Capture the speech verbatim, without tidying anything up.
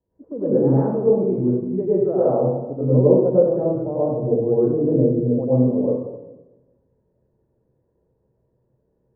The national meeting with C J Stroud for the most touchdowns responsible for in the nation in twenty-four.